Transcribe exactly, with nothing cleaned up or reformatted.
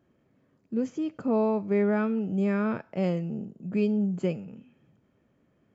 Lucy Koh Vikram Nair and Green Zeng